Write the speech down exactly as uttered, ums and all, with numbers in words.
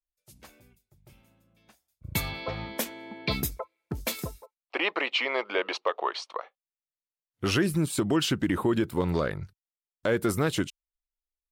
Три причины для беспокойства. Жизнь все больше переходит в онлайн. А это значит,